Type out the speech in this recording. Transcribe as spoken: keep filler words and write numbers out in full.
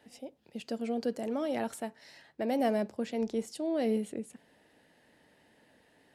Fait, mais je te rejoins totalement et alors ça m'amène à ma prochaine question et c'est ça